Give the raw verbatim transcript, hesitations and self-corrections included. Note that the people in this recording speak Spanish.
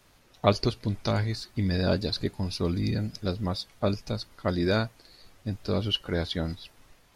Altos puntajes y medallas que consolidan la más alta calidad en todas sus creaciones.